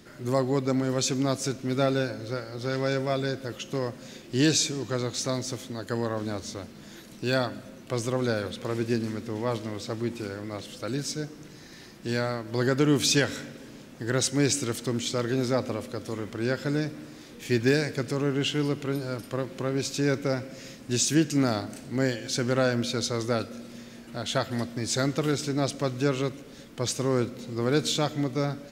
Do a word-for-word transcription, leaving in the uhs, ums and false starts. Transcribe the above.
Два года мы восемнадцать медалей завоевали, так что есть у казахстанцев на кого равняться. Я поздравляю с проведением этого важного события у нас в столице. Я благодарю всех гроссмейстеров, в том числе организаторов, которые приехали, ФИДЕ, которая решила провести это. Действительно, мы собираемся создать шахматный центр, если нас поддержат, построить дворец шахмата.